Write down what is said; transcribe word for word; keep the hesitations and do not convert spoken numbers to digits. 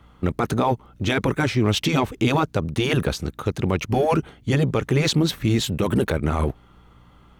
پتہٕ گوٚو J Prakash university of Eva تبدیل گژھنہٕ خٲطرٕ مجبوٗر ییٚلہِ برکلییَس منٛز فیس دۄگنہٕ کرنہٕ آو۔